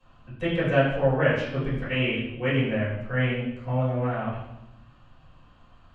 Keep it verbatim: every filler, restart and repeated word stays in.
Think of that poor wretch hoping for aid, waiting there, praying, calling aloud.